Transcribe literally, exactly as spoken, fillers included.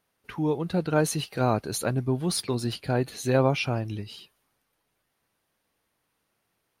Temperatur unter dreißig Grad ist eine Bewusstlosigkeit sehr wahrscheinlich.